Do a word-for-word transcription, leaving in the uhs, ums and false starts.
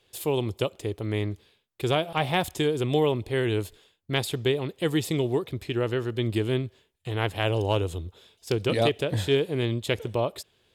fill them with duct tape. I mean, because I, I have to, as a moral imperative, masturbate on every single work computer I've ever been given, and I've had a lot of them. So duct yep. tape that shit and then check the box.